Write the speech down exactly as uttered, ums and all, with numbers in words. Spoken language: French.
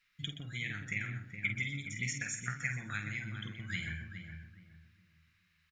mitochondrial interne et délimite l'espace intermembranaire mitochondrial.